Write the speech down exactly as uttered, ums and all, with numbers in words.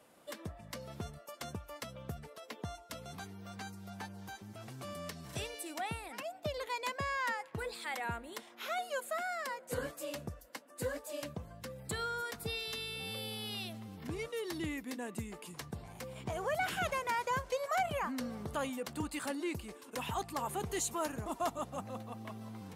انتي وين؟ عندي الغنمات. والحرامي؟ هيو فات. توتي توتي توتي. مين اللي بناديكي؟ ولا حدا نادى بالمرة. طيب توتي خليكي، رح اطلع فتش برا.